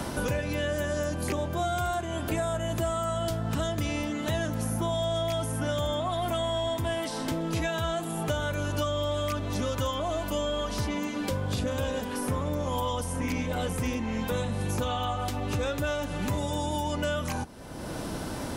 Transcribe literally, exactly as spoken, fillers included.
برای تو برگردم همین احساس آرامش که از دردا جدا باشی، چه احساسی از این بهتر که مهمون